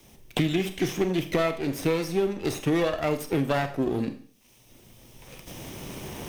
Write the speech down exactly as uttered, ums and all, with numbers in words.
Die Lichtgeschwindigkeit in Cäsium ist höher als im Vakuum.